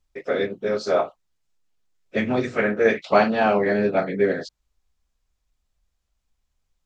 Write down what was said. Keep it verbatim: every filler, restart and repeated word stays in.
diferente, o sea, es muy diferente de España, obviamente también de Venezuela.